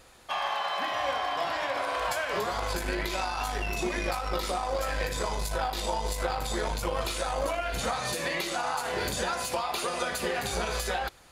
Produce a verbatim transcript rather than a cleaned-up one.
We got the power, it don't stop, won't stop, we'll north sour. Drop to the line, that's far from the cancer step.